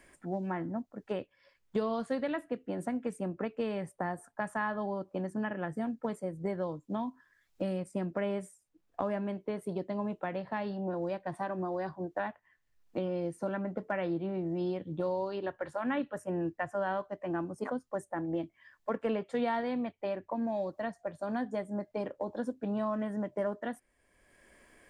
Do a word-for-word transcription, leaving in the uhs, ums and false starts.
estuvo mal, ¿no? Porque yo soy de las que piensan que siempre que estás casado o tienes una relación, pues es de dos, ¿no? Eh, siempre es, obviamente, si yo tengo mi pareja y me voy a casar o me voy a juntar, eh, solamente para ir y vivir yo y la persona, y pues en caso dado que tengamos hijos, pues también. Porque el hecho ya de meter como otras personas, ya es meter otras opiniones, meter otras